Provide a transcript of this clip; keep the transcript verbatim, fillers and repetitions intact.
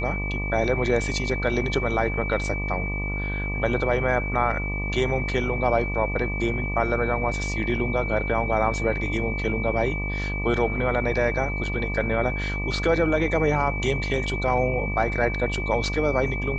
कि पहले मुझे ऐसी चीज़ें कर लेनी जो मैं लाइट में कर सकता हूँ। पहले तो भाई मैं अपना गेम वूम खेल लूँगा भाई, प्रॉपर एक गेमिंग पार्लर में जाऊँगा, वहाँ से सीडी लूँगा, घर पे आऊँगा, आराम से बैठ के गेम वूम खेलूँगा भाई, कोई रोकने वाला नहीं रहेगा, कुछ भी नहीं करने वाला। उसके बाद जब लगेगा भाई हाँ गेम खेल चुका हूँ, बाइक राइड कर चुका हूँ, उसके बाद भाई निकलूँगा